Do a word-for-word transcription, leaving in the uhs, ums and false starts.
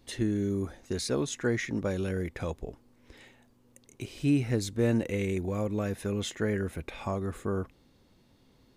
to this illustration by Larry Topol. He has been a wildlife illustrator, photographer,